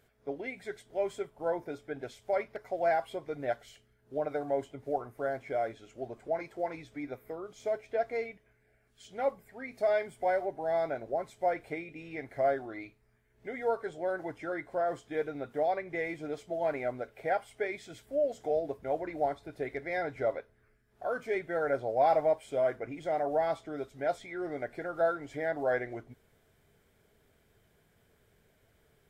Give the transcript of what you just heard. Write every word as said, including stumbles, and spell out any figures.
The league's explosive growth has been despite the collapse of the Knicks, one of their most important franchises. Will the twenty twenties be the third such decade? Snubbed three times by LeBron and once by K D and Kyrie, New York has learned what Jerry Krause did in the dawning days of this millennium, that cap space is fool's gold if nobody wants to take advantage of it. R J Barrett has a lot of upside, but he's on a roster that's messier than a kindergarten's handwriting with